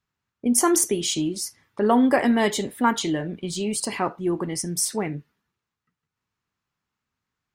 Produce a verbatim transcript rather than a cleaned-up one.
In some species, the longer emergent flagellum is used to help the organism swim.